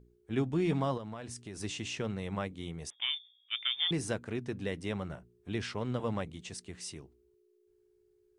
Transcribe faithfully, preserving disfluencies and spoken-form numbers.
Любые маломальски защищенные магией места оказались закрыты для демона, лишенного магических сил.